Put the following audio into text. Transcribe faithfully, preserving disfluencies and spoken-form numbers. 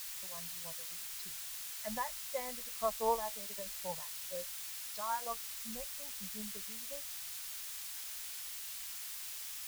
the ones you want to read to. And that's standard across all our database formats. The dialogue connecting can bring the readers